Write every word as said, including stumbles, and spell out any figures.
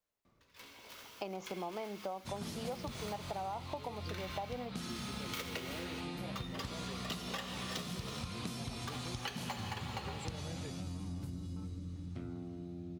En ese momento consiguió su primer trabajo como secretario en el